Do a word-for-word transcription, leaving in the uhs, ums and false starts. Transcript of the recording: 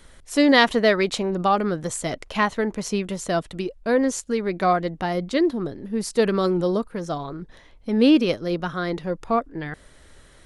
Soon after their reaching the bottom of the set, Catherine perceived herself to be earnestly regarded by a gentleman who stood among the lookers-on, immediately behind her partner.